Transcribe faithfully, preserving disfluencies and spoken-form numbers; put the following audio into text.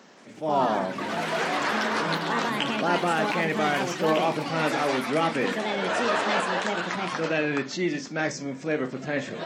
fall. If I buy a candy bar in the store, oftentimes I will drop it so that it achieves maximum flavor potential. So that it achieves its maximum flavor potential.